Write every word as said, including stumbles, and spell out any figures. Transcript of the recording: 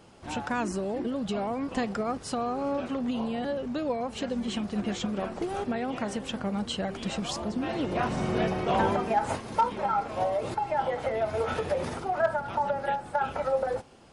przekazu ludziom tego, co w Lublinie było w siedemdziesiątym pierwszym roku. Mają okazję przekonać się, jak to się wszystko zmieniło. Natomiast programy pojawia się już tutaj w skórze zamkowej wraz z Zamkiem Lubelskim.